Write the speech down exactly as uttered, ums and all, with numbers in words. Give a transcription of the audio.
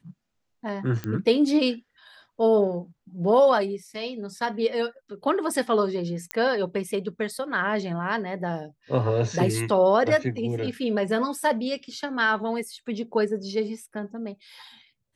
É, Uhum. entendi. Oh, boa isso, hein? Não sabia. Eu- quando você falou Gengis Khan, eu pensei do personagem lá, né? Da, Aham, da sim. Da história, en- figura. enfim, mas eu não sabia que chamavam esse tipo de coisa de Gengis Khan também.